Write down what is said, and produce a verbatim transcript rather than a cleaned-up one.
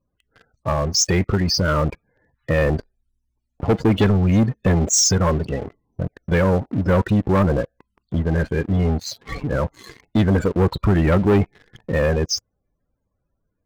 um, stay pretty sound, and hopefully get a lead and sit on the game. Like they'll they'll keep running it, even if it means, you know, even if it looks pretty ugly and it's